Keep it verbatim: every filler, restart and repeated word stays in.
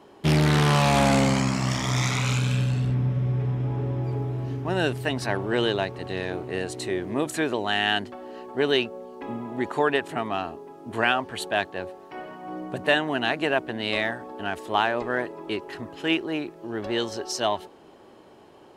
One of the things I really like to do is to move through the land, really record it from a ground perspective. But then when I get up in the air and I fly over it, it completely reveals itself.